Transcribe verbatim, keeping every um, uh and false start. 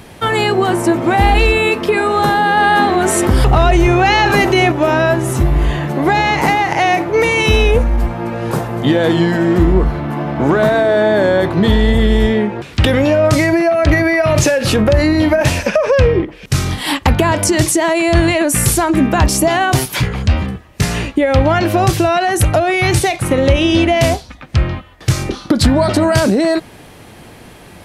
It was to break your walls. All you ever did was wreck me. Yeah, you wreck me. Give me your, give me your, give me your attention, baby. I got to tell you a little something about yourself. You're a wonderful, flawless, oh, you're a sexy lady. But you walked around here